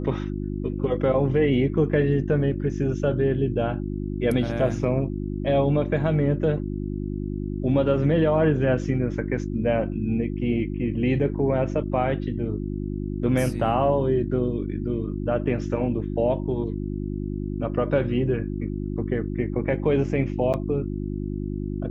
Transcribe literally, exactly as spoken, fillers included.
Pô, o corpo é um veículo que a gente também precisa saber lidar. E a É, meditação é uma ferramenta, uma das melhores, né, assim, nessa questão, da, né, que, que lida com essa parte do, do sim. mental e, do, e do, da atenção, do foco na própria vida. Porque, porque qualquer coisa sem foco